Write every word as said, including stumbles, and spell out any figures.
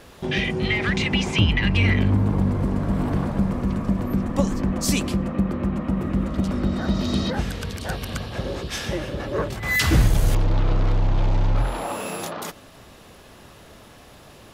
Never to be seen again. Bullet, seek!